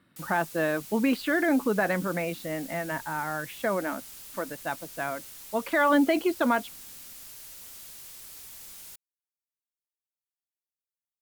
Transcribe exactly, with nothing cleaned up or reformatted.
impressive. We'll be sure to include that information in our show notes for this episode. Well, Carolyn, thank you so much